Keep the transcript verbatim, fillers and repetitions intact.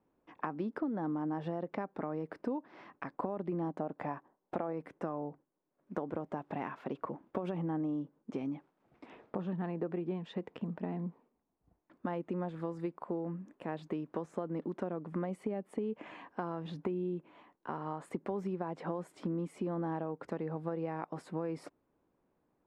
a výkonná manažérka projektu a koordinátorka projektov Dobrota pre Afriku. Požehnaný deň. Požehnaný dobrý deň všetkým prajem. Maj, ty máš vo zvyku každý posledný utorok v mesiaci vždy si pozývať hostí misionárov, ktorí hovoria o svojej